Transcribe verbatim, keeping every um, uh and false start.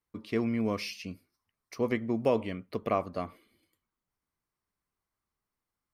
Kieł miłości. Człowiek był Bogiem, to prawda.